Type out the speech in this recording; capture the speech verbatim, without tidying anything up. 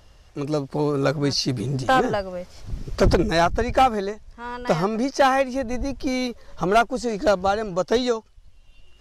मतलब लगबै छी भिंडी तब लगबै छी तब तो नया तरीका भेले। हाँ, तो हम भी चाहे रहिए दीदी कि हमरा कुछ एकरा बारे में बताइयो।